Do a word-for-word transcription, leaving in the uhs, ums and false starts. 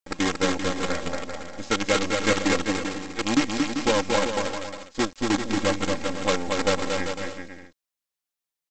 to be available for that one. He said he got to be at least twelve hours. So, so we got to play with whatever.